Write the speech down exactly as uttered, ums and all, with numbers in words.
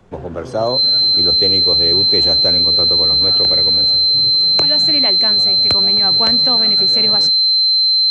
Hemos conversado y los técnicos de U T E ya están en contacto con los nuestros para comenzar. ¿Cuál va a ser el alcance de este convenio? ¿A cuántos beneficiarios va a llegar?